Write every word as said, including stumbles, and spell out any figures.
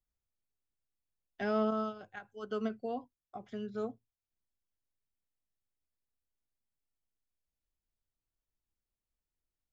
अ, आप वो दो मेरे को, ऑप्शन दो।